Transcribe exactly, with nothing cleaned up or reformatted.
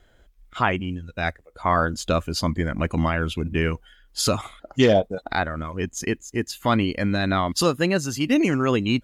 hiding in the back of a car and stuff is something that Michael Myers would do. So yeah, I don't know. It's it's it's funny. And then um, so the thing is, is he didn't even really need